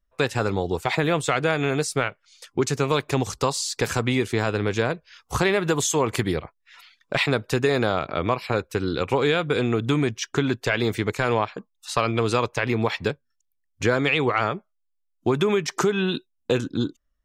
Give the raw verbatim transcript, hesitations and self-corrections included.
هذا الموضوع. فإحنا اليوم سعداء أننا نسمع وجهة نظرك كمختص كخبير في هذا المجال. وخلينا نبدأ بالصورة الكبيرة. إحنا ابتدينا مرحلة الرؤية بأنه دمج كل التعليم في مكان واحد، فصار عندنا وزارة تعليم واحدة، جامعي وعام، ودمج كل